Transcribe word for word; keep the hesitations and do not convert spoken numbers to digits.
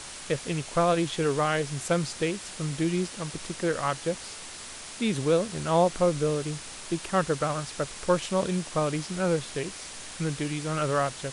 If inequality should arise in some states from duties on particular objects, these will, in all probability, be counterbalanced by proportional inequalities in other states from the duties on other objects.